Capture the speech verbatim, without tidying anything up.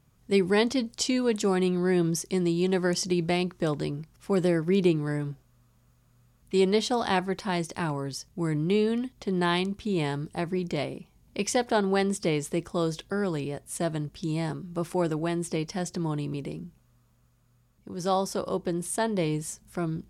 They rented two adjoining rooms in the University Bank Building for their reading room. The initial advertised hours were noon to nine p.m. every day, except on Wednesdays they closed early at seven p.m. before the Wednesday testimony meeting. It was also open Sundays from